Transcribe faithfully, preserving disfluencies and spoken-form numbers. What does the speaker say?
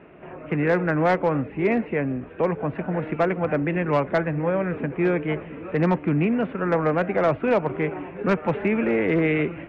generar una nueva conciencia en todos los consejos municipales como también en los alcaldes nuevos, en el sentido de que tenemos que unirnos sobre la problemática de la basura, porque no es posible eh,